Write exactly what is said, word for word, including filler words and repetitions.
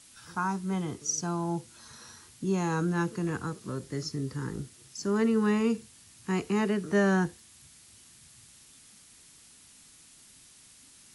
five minutes. So yeah, I'm not gonna upload this in time. So anyway, I added the